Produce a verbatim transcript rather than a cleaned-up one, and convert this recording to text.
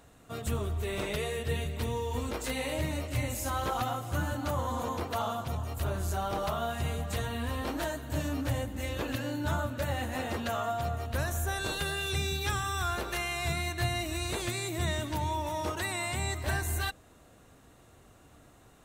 जो तेरे कूचे के साफनों का फजाए जन्नत में दिल न बहला। तसल्लियां दे रही है हूरे तसल